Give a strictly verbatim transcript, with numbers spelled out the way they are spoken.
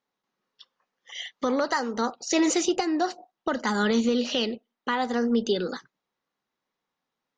Por lo tanto, se necesitan dos portadores del gen para transmitirla.